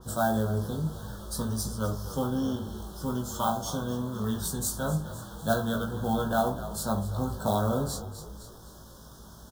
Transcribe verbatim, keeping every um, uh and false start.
Find everything. So this is a fully fully functioning reef system that will be able to hold out some good corals.